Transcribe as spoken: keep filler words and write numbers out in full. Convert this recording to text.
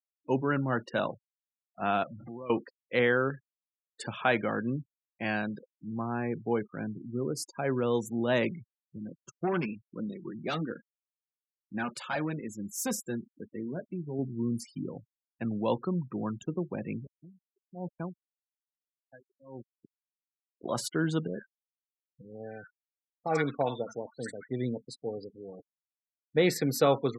Oberyn Martell uh, broke heir to Highgarden and my boyfriend Willis Tyrell's leg in a tourney when they were younger. Now Tywin is insistent that they let these old wounds heal and welcome Dorne to the wedding. Small count. Tyrell blusters a bit. Yeah. Tywin calms that up things like giving up the spoils of war. Mace himself was